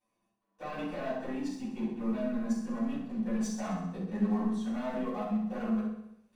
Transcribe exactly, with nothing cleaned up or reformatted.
Tali caratteristiche lo rendono estremamente interessante e rivoluzionario all'interno del